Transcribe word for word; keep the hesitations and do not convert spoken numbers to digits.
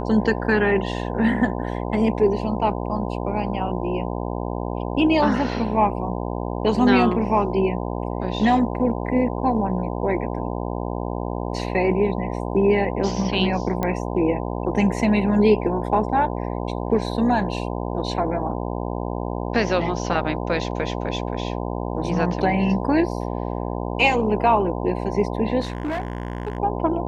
São muito careiros em para juntar pontos para ganhar o dia. E nem eles Ah, aprovavam. Eles não me iam não, aprovar o dia. pois. Não porque, como a minha colega está de férias nesse dia, eles nunca me Sim. iam aprovar esse dia. Ele tem que ser mesmo um dia que eu vou faltar. Isto, recursos humanos, eles sabem lá, Pois eles né? não sabem. Pois, pois, pois, pois. Eles não Exatamente. têm coisa. É legal eu poder fazer isso duas vezes por ano. Mas pronto, olha,